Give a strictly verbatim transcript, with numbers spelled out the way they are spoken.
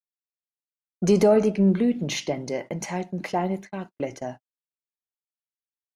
Die doldigen Blütenstände enthalten kleine Tragblätter.